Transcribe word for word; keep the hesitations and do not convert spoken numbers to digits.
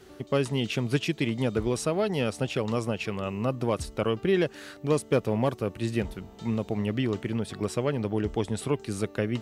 Не позднее, чем за четыре дня до голосования, сначала назначено на двадцать второе апреля, двадцать пятого марта президент, напомню, объявил о переносе голосования на более поздний срок из-за ковид